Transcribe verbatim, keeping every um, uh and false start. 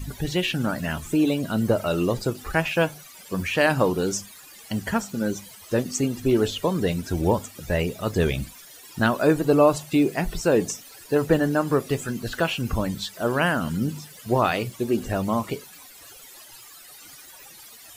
position right now, feeling under a lot of pressure from shareholders, and customers don't seem to be responding to what they are doing. Now, over the last few episodes, there have been a number of different discussion points around why the retail market